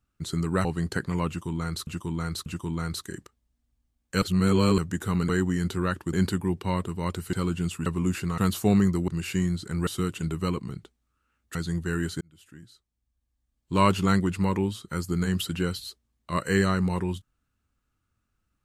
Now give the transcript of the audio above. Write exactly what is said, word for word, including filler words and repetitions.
in the evolving technological landscape. S M L have become a way we interact with integral part of artificial intelligence revolution, transforming the world of machines and research and development, transforming various industries. Large language models, as the name suggests, are A I models